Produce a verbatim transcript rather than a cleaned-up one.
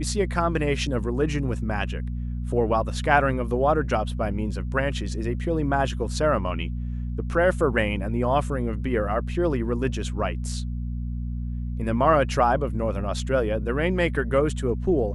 we see a combination of religion with magic, for while the scattering of the water drops by means of branches is a purely magical ceremony, the prayer for rain and the offering of beer are purely religious rites. In the Mara tribe of northern Australia, the rainmaker goes to a pool